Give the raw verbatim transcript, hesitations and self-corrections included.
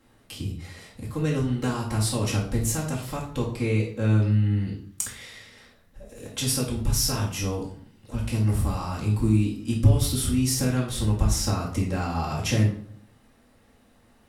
chi? È come l'ondata social. Pensate al fatto che um, c'è stato un passaggio qualche anno fa in cui i post su Instagram sono passati da cioè